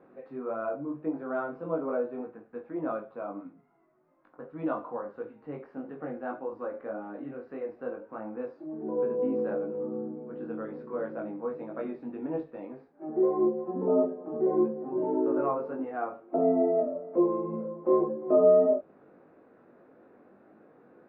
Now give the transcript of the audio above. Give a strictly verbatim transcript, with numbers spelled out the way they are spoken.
to uh, move things around, similar to what I was doing with the, the three-note um, the three-note chord. So if you take some different examples, like uh, you know, say instead of playing this for the B seven, which is a very square-sounding voicing, if I use some diminished things, so then all of a sudden you have